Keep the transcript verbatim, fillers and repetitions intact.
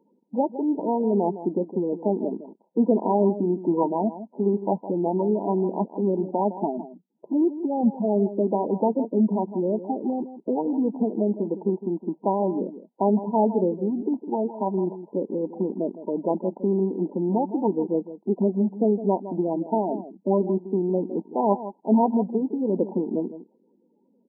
What isn't early enough to get to your appointment? You can always use Google Maps to refresh your memory on the estimated drive time. Please be on time so that it doesn't impact your appointment or the appointments of the patients who follow you. I'm positive you'd dislike having to split your appointment for dental cleaning into multiple visits because you chose not to be on time, or be seen late yourself and have an abbreviated appointment